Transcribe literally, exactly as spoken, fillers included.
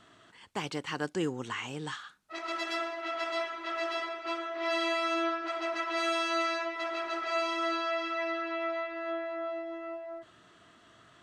带着他的队伍来了。